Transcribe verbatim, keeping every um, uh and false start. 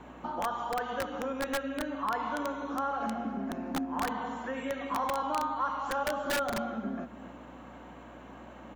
Баспайды көңілімнің айдының қары, ай түспеген аламан ат жарысы.